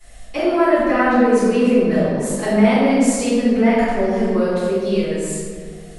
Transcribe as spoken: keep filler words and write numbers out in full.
In one of Gardner's weaving mills, a man named Stephen Blackpool had worked for years.